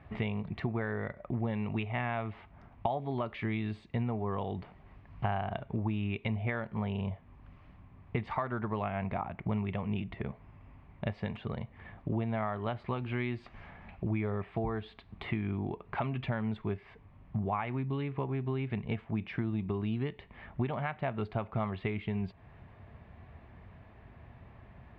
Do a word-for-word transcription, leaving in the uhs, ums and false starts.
thing to where when we have all the luxuries in the world, uh, we inherently, it's harder to rely on God when we don't need to, essentially. When there are less luxuries, we are forced to come to terms with why we believe what we believe, and if we truly believe it. We don't have to have those tough conversations